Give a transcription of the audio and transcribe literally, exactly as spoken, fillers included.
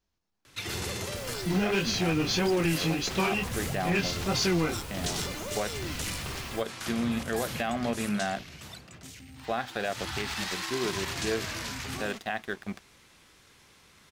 Una versión del seu origen històric és la següent. What, what doing or what downloading that flashlight application would do is it would give that attacker complete